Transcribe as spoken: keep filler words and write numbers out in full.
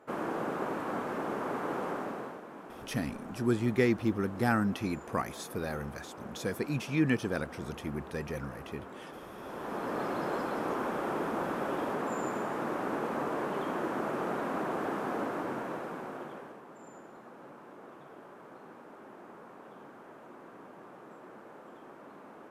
Change was you gave people a guaranteed price for their investment. So for each unit of electricity which they generated,